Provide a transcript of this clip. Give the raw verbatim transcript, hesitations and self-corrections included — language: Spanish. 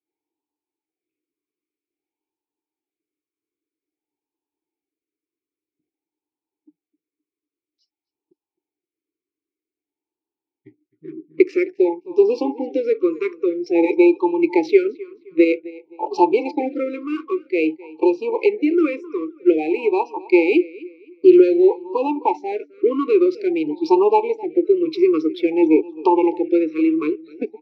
Exacto. Entonces son puntos de contacto, o sea, de, de comunicación, de, de, o sea, vienes con un problema, ok, recibo, entiendo esto, lo validas, ok, y luego puedan pasar uno de dos caminos, o sea, no darles tampoco muchísimas opciones de todo lo que puede salir mal,